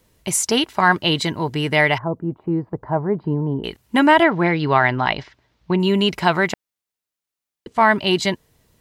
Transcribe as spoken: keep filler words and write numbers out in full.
A State Farm agent will be there to help you choose the coverage you need, no matter where you are in life. When you need coverage, State Farm agent